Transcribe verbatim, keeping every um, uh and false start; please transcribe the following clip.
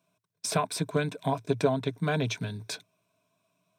Subsequent orthodontic management.